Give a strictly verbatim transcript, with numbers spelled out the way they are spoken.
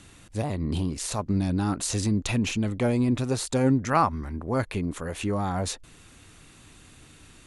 Then he suddenly announced his intention of going into the Stone Drum and working for a few hours.